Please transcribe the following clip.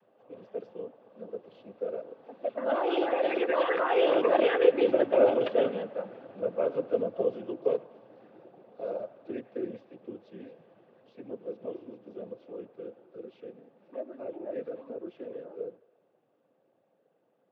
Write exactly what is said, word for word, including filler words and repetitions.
Na bázata na този доклад трите институции ще имат възможност да вземат своите решения. Ако не е нарушенията